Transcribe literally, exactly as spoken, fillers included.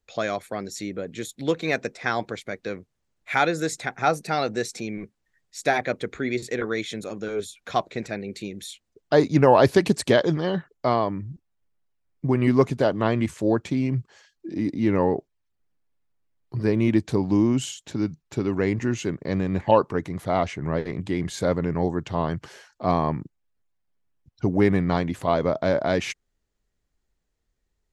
playoff run to see, but just looking at the talent perspective, how does this ta- how's the talent of this team stack up to previous iterations of those cup contending teams? I, you know, I think it's getting there. Um, when you look at that ninety-four team, you know, they needed to lose to the to the Rangers and, and in heartbreaking fashion, right, in game seven in overtime, um, to win in ninety-five. I, I